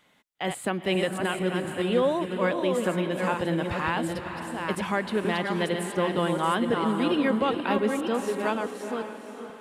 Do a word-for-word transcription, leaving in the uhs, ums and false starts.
as something that's not really real, or at least something that's happened in the past. It's hard to imagine that it's still going on, but in reading your book, I was still struck